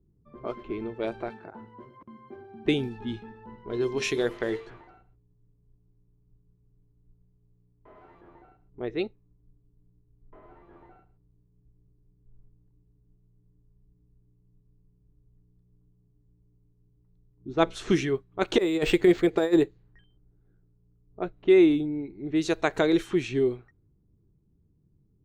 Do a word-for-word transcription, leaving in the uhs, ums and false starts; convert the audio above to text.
Ok, não vai atacar. Entendi. Mas eu vou chegar perto. Mas hein? O Zaps fugiu. Ok, achei que eu ia enfrentar ele. Ok, em, em vez de atacar ele fugiu.